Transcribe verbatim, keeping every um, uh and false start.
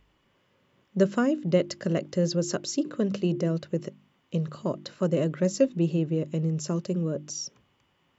The five debt collectors were subsequently dealt with in court for their aggressive behaviour and insulting words.